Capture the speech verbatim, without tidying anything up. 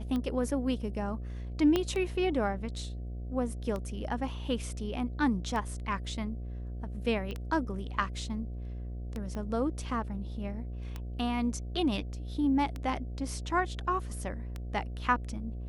I think it was a week ago, Dmitri Fyodorovich was guilty of a hasty and unjust action, a very ugly action. There was a low tavern here, and in it he met that discharged officer, that captain.